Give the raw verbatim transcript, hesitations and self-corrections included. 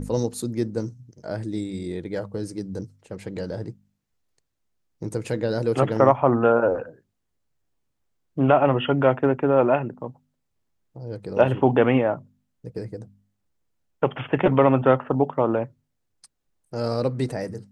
فانا مبسوط جدا. اهلي رجع كويس جدا عشان بشجع الاهلي. انت بتشجع الاهلي انا وتشجع مين؟ بصراحة ال... لا انا بشجع كده كده الاهلي طبعا. ايوه كده الاهلي مظبوط. فوق الجميع يعني. ده كده كده. طب تفتكر بيراميدز هيخسر بكرة ولا ايه؟ آه ربي يتعادل.